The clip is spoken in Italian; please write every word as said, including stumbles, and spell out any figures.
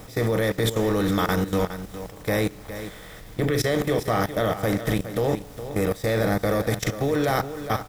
se vorrebbe solo il manzo, ok? Io per esempio faccio, allora, fai il trito, ovvero sedana, carota e cipolla a